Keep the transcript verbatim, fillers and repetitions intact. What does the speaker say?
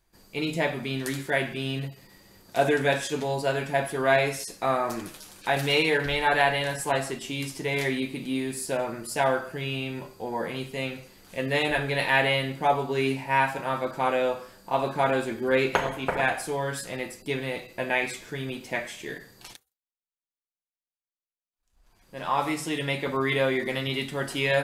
any type of bean, refried bean, other vegetables, other types of rice. Um, I may or may not add in a slice of cheese today, or you could use some sour cream or anything. And then I'm going to add in probably half an avocado. Avocado is a great healthy fat source, and it's giving it a nice creamy texture. Then obviously to make a burrito, you're going to need a tortilla.